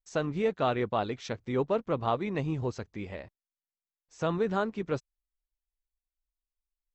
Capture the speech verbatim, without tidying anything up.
संघीय कार्यपालिक शक्तियों पर प्रभावी नहीं हो सकती है। संविधान की